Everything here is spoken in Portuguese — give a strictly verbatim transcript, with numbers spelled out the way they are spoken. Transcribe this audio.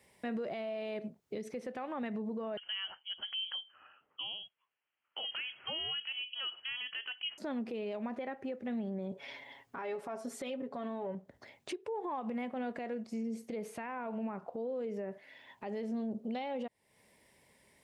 É, eu esqueci até o nome, é Bubu God. Que é uma terapia pra mim, né? Aí eu faço sempre quando... Tipo um hobby, né? Quando eu quero desestressar alguma coisa. Às vezes, não, né? Eu já